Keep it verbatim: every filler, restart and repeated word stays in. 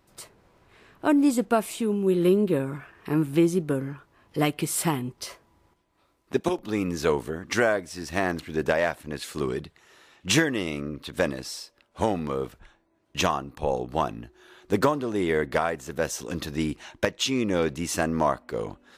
Only the perfume will linger, invisible, like a scent. The Pope leans over, drags his hand through the diaphanous fluid, journeying to Venice, home of John Paul the First. The gondolier guides the vessel into the Bacino di San Marco,